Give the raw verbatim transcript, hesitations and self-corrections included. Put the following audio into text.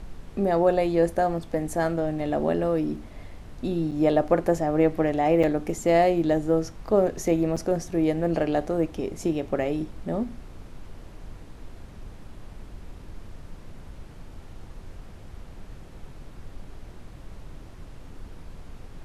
mi abuela y yo estábamos pensando en el abuelo y, y a la puerta se abrió por el aire o lo que sea y las dos co- seguimos construyendo el relato de que sigue por ahí, ¿no?